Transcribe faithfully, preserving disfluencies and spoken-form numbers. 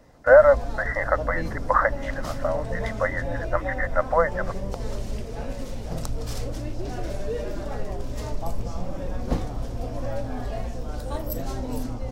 Терра, точнее, как поездили, походили на самом деле, и поездили там чуть-чуть на поезде.